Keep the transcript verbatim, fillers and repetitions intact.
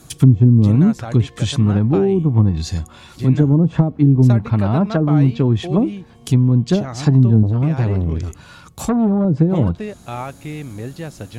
싶은 질문, 듣고 싶으신 노래 모두 보내주세요. 문자번호 샵 일공육일, 짧은 문자 오십 원, 긴 문자 사진 전송은 백 원입니다. 콩 이용하세요.